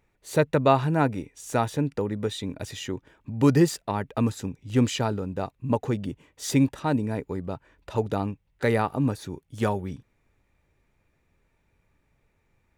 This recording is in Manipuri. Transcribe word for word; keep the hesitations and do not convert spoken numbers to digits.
ꯁꯇꯚꯥꯍꯅꯒꯤ ꯁꯥꯁꯟ ꯇꯧꯔꯤꯕꯁꯤꯡ ꯑꯁꯤꯁꯨ ꯕꯨꯙꯤꯁꯠ ꯑꯥꯔꯠ ꯑꯃꯁꯨꯡ ꯌꯨꯝꯁꯥꯂꯣꯟꯗ ꯃꯈꯣꯏꯒꯤ ꯁꯤꯡꯊꯥꯅꯤꯡꯉꯥꯏ ꯑꯣꯏꯕ ꯊꯧꯗꯥꯡ ꯀꯌꯥ ꯑꯃꯁꯨ ꯌꯥꯎꯏ꯫